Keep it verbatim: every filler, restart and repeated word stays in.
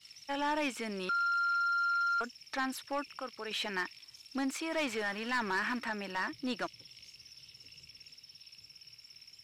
केराला रायजोनि ट्रान्सपोर्ट कर्परेशना मोनसे रायजोआरि लामा हान्थामेला निगम।